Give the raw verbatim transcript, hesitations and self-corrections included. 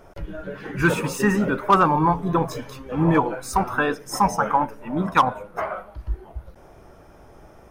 Je suis saisi de trois amendements identiques, numéros cent treize, cent cinquante et mille quarante-huit.